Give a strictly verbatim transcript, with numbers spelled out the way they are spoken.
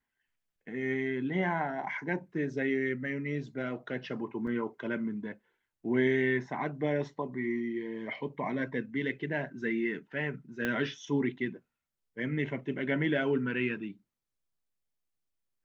آه، اللي هي حاجات زي مايونيز بقى وكاتشب وتومية والكلام من ده. وساعات بقى يا اسطى بيحطوا عليها تتبيلة كده، زي فاهم، زي عيش سوري كده، فاهمني؟ فبتبقى جميلة أوي المارية دي.